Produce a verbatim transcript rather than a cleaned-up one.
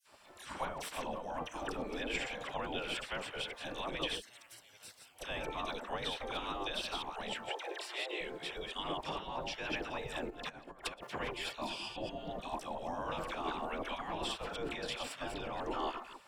Well, hello world, welcome ministry according to the scriptures, and let me just thank you, the grace of God, this hour is continue to unapologetically endeavor to preach the whole of the Word of God, regardless of who gets offended or not.